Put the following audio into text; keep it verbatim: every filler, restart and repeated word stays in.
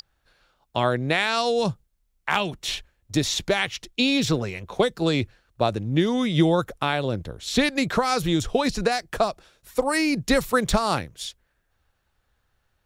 are now out, dispatched easily and quickly by the New York Islanders. Sidney Crosby, who's hoisted that cup three different times,